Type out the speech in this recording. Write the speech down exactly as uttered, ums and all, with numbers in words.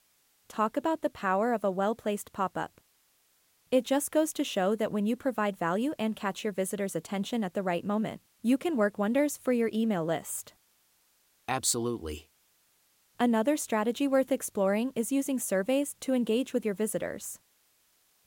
Talk about the power of a well-placed pop-up. It just goes to show that when you provide value and catch your visitors' attention at the right moment, you can work wonders for your email list. Absolutely. Another strategy worth exploring is using surveys to engage with your visitors.